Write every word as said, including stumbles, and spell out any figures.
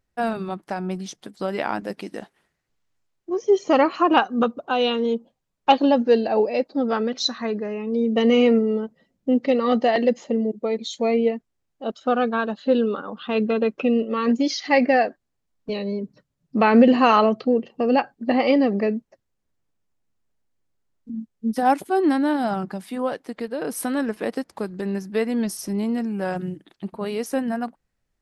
ما بتعمليش، بتفضلي قاعدة كده؟ بصي الصراحة لا، ببقى يعني أغلب الأوقات ما بعملش حاجة، يعني بنام. ممكن أقعد أقلب في الموبايل شوية، أتفرج على فيلم أو حاجة، لكن ما عنديش حاجة يعني بعملها على طول، فلا زهقانة بجد. انت عارفة ان انا كان في وقت كده السنة اللي فاتت كنت بالنسبة لي من السنين ال- الكويسة ان انا